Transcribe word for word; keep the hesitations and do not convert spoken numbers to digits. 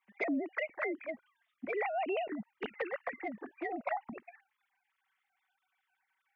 Cambio frecuencia de la variable y se me presenta fantástica.